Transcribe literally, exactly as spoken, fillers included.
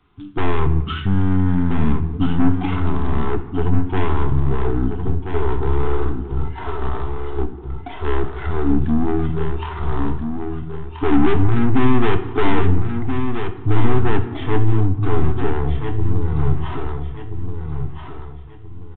ตามที่ลูกค้าต้องการไว้ตั้งแต่แรกนะครับขออภัยด้วยนะครับแต่ยังไม่ได้รับการไม่ได้รับข้อมูลการจอง